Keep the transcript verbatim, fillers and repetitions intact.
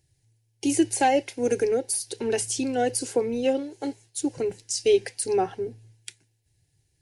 Diese Zeit wurde genutzt, um das Team neu zu formieren und zukunftsfähig zu machen.